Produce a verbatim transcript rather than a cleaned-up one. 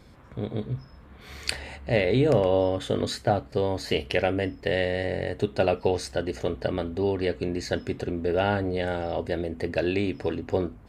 Mh-mh. Eh, io sono stato, sì, chiaramente tutta la costa di fronte a Manduria, quindi San Pietro in Bevagna, ovviamente Gallipoli, Pon-